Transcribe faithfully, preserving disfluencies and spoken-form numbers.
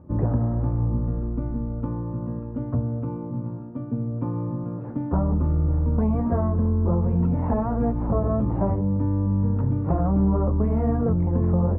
Let's hold on tight. Found what we're looking for